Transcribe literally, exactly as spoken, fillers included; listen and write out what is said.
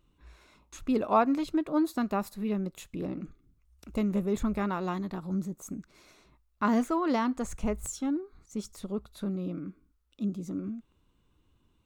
Spiel ordentlich mit uns, dann darfst du wieder mitspielen. Denn wer will schon gerne alleine da rumsitzen? Also lernt das Kätzchen, sich zurückzunehmen in diesem